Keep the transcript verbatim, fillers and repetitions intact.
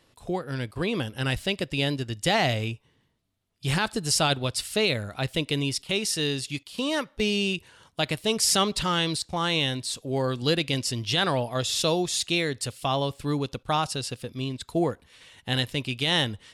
court or an agreement. And I think at the end of the day, you have to decide what's fair. I think in these cases, you can't be like, I think sometimes clients or litigants in general are so scared to follow through with the process if it means court. And I think, again,